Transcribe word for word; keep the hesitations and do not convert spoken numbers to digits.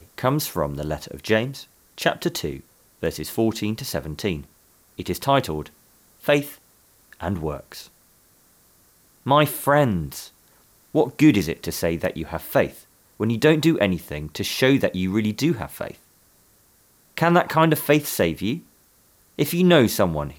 It comes from the letter of James, chapter two, verses fourteen to seventeen. It is titled, Faith and Works. My friends, what good is it to say that you have faith when you don't do anything to show that you really do have faith? Can that kind of faith save you? If you know someone